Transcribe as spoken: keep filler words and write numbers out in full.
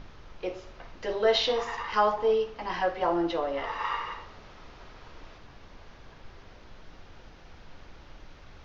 It's delicious, healthy, and I hope y'all enjoy it.